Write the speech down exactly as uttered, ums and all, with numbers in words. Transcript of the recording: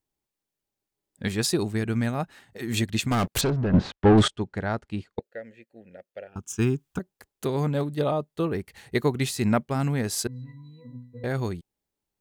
Že si uvědomila, že když má přes den spoustu krátkých okamžiků na práci, tak toho neudělá tolik, jako když si naplánuje sezení, u kterého